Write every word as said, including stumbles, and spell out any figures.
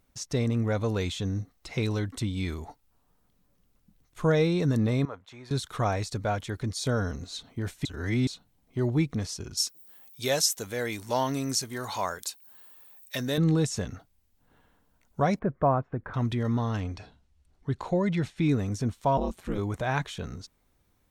sustaining revelation tailored to you. Pray in the name of Jesus Christ about your concerns, your fears, your weaknesses, yes, the very longings of your heart, and then listen. Write the thoughts that come to your mind. Record your feelings and follow through with actions.